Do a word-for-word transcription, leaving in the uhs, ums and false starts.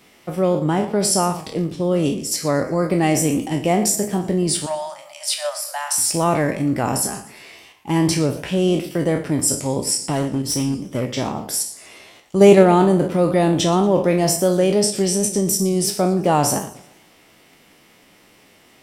Several Microsoft employees who are organizing against the company's role in Israel's mass slaughter in Gaza, and who have paid for their principles by losing their jobs. Later on in the program, John will bring us the latest resistance news from Gaza.